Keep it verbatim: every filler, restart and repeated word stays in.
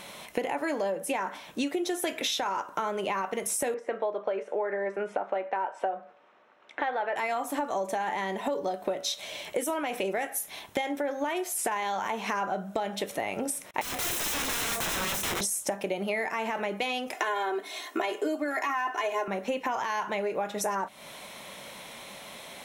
If it ever loads, yeah, you can just like shop on the app, and it's so simple to place orders and stuff like that. So I love it. I also have Ulta and HauteLook, which is one of my favorites. Then for lifestyle, I have a bunch of things. I just stuck it in here. I have my bank, um, my Uber app, I have my PayPal app, my Weight Watchers app.